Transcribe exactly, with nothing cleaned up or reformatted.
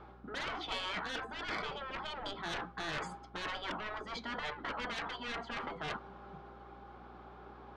بلکه ابزار خیلی مهمی هم است برای آموزش دادن به آدم‌های اطرافتان.